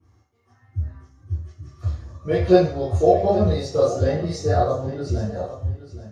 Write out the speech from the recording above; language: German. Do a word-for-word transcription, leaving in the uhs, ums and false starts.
Mecklenburg-Vorpommern ist das ländlichste aller Bundesländer.